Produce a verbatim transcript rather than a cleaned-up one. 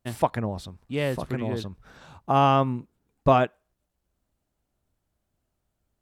Yeah. Fucking awesome. Yeah, it's fucking awesome. Um, but